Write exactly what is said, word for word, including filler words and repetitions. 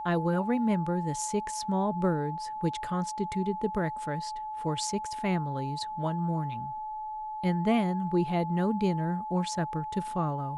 I well remember the six small birds which constituted the breakfast for six families one morning. And then we had no dinner or supper to follow.